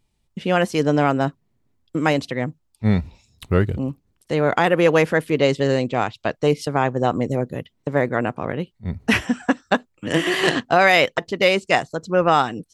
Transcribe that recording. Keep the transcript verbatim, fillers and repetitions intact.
If you want to see them, they're on the my Instagram. Mm, very good. Mm. They were. I had to be away for a few days visiting Josh, but they survived without me. They were good. They're very grown up already. Mm. All right. Today's guest. Let's move on.